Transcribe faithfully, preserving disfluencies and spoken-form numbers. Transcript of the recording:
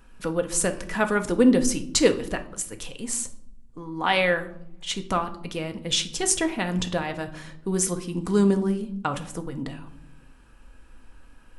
It would have set the cover of the window seat too, if that was the case. Liar, she thought again as she kissed her hand to Diva, who was looking gloomily out of the window.